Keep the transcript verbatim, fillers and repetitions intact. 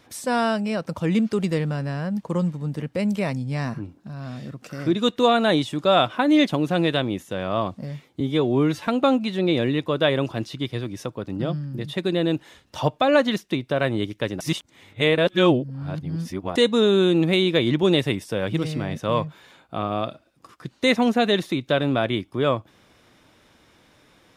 협상의 어떤 걸림돌이 될 만한 그런 부분들을 뺀 게 아니냐. 음. 아, 이렇게. 그리고 또 하나 이슈가 한일 정상회담이 있어요. 네. 이게 올 상반기 중에 열릴 거다 이런 관측이 계속 있었거든요. 음. 근데 최근에는 더 빨라질 수도 있다라는 얘기까지 나왔어요. 세븐 회의가 일본에서 있어요. 히로시마에서. 네. 네. 어, 그때 성사될 수 있다는 말이 있고요.